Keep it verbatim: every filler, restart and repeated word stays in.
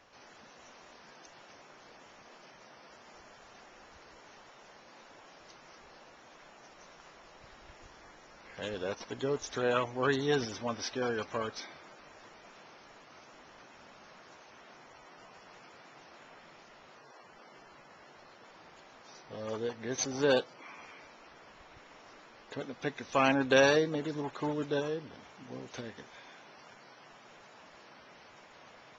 Hey, that's the goat's trail. Where he is is one of the scarier parts. So this is it. Couldn't have picked a finer day, maybe a little cooler day, but we'll take it.